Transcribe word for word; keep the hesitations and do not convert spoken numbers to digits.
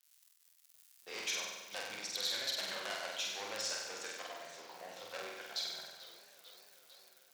De hecho, la administración española archivó las actas del Parlamento como un tratado internacional.